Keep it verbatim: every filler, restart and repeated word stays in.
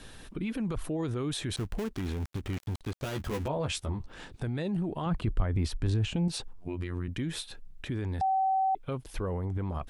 But even before those who support these institutions decide to abolish them, the men who occupy these positions will be reduced to the necessity of throwing them up.